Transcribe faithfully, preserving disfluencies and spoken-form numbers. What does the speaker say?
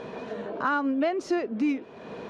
aan mensen die